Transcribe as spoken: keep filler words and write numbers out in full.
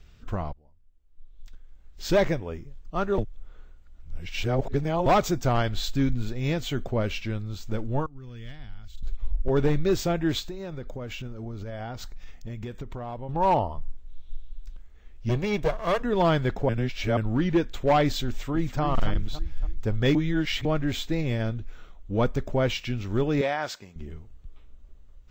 problem. Secondly, under now lots of times students answer questions that weren't really asked, or they misunderstand the question that was asked and get the problem wrong. You need to underline the question and read it twice or three times to make sure you understand what the question's really asking you.